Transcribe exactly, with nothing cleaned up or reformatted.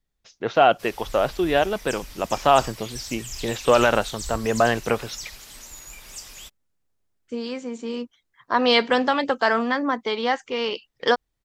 O sea, te costaba estudiarla, pero la pasabas, entonces sí, tienes toda la razón, también va en el profesor. Sí, sí, sí. A mí de pronto me tocaron unas materias que